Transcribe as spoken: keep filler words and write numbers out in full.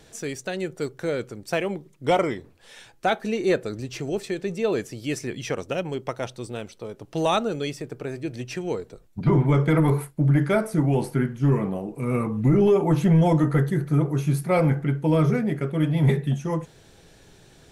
и станет к, там, царем горы. Так ли это? Для чего все это делается? Если, еще раз, да, мы пока что знаем, что это планы, но если это произойдет, для чего это? Ну, во-первых, в публикации Wall Street Journal э, было очень много каких-то очень странных предположений, которые не имеют ничего общего